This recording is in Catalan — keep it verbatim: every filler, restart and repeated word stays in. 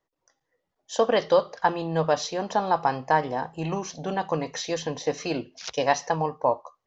Sobretot amb innovacions en la pantalla i l'ús d'una connexió sense fil, que gasta molt poc.